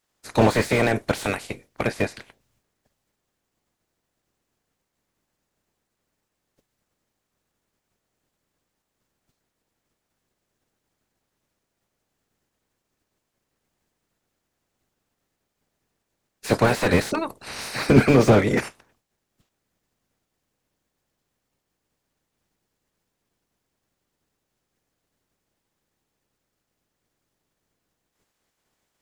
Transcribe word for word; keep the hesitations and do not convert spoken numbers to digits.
Es como si siguen en personaje, por así decirlo. ¿Se puede hacer eso? No lo sabía.